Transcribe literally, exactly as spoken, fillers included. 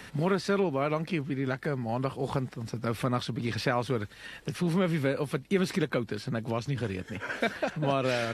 Môre Cyril, baie dankie vir die lekker maandagoggend. Ons het nou vinnig so 'n bietjie gesels oor. Dit voel vir my of dit ewe skielik koud is en ek was nie gereed nie. Maar uh,